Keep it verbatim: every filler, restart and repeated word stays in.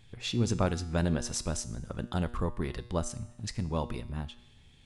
She was about as venomous a specimen of an unappropriated blessing as can well be imagined.